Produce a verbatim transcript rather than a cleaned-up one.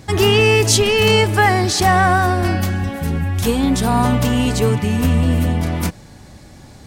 一起分享天长地久的